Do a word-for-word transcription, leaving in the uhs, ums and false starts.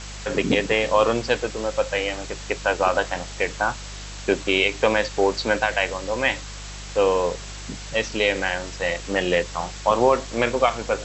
दिखे थे, और उनसे तो तुम्हें पता ही है मैं कित- कितना ज्यादा कनेक्टेड था, क्योंकि एक तो मैं स्पोर्ट्स में था ताइक्वांडो में, तो इसलिए मैं उनसे मिल लेता हूँ, और वो मेरे को काफी पसंद